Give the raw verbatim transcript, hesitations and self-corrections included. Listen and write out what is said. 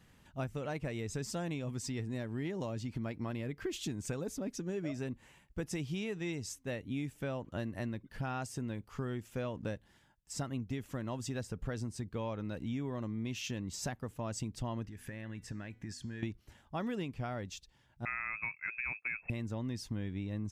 I thought, okay, yeah, so Sony obviously has now realised you can make money out of Christians, so let's make some movies. Yeah. And but to hear this, that you felt and, and the cast and the crew felt that something different, obviously that's the presence of God, and that you were on a mission, sacrificing time with your family to make this movie. I'm really encouraged. Uh, hands on this movie, and